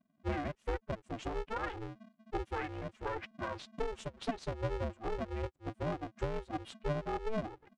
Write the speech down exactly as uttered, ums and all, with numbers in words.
Here, football for some time. And finally flashed past two successive windows underneath before the trees obscured our view.